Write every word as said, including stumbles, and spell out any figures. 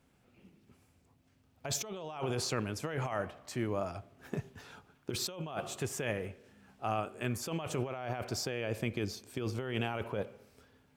I struggle a lot with this sermon. It's very hard to, uh, there's so much to say. Uh, and so much of what I have to say, I think, is feels very inadequate.